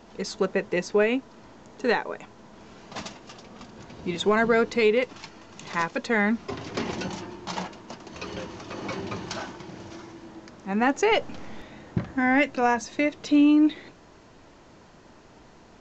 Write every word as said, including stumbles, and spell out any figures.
is flip it this way to that way. You just want to rotate it half a turn, and that's it. Alright, the last fifteen.